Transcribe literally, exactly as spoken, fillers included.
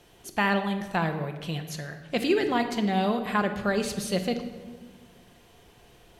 is battling thyroid cancer. If you would like to know how to pray specifically